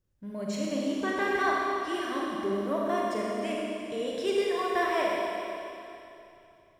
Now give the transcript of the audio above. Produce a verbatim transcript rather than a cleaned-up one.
मुझे नहीं पता था कि हम दोनों का जन्मदिन एक ही दिन होता है।